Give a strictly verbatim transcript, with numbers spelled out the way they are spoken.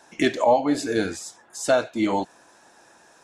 It always is, said the old